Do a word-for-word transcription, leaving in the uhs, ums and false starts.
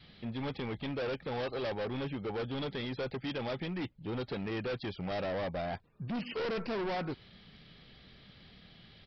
in ji mataimakin daraktan watsa labaru na shugaba Jonathan Isa tafi da Mafindi. Jonathan ne ya dace su marawa baya. Duk tsoratarwa da